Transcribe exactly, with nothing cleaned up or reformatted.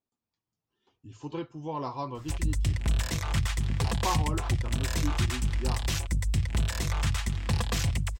Il faudrait pouvoir la rendre définitive. La parole est à Monsieur Brigard.